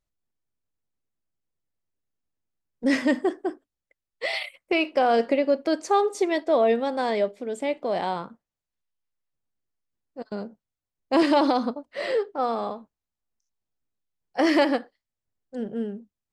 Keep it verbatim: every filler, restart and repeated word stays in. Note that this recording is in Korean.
그러니까 그리고 또 처음 치면 또 얼마나 옆으로 셀 거야. 응. 어. 응, 응.